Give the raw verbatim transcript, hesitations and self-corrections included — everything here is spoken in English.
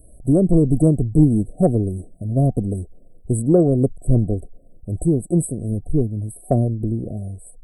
The Emperor began to breathe heavily and rapidly. His lower lip trembled, and tears instantly appeared in his fine blue eyes.